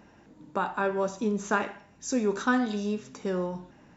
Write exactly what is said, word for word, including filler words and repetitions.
but I was inside so you can't leave till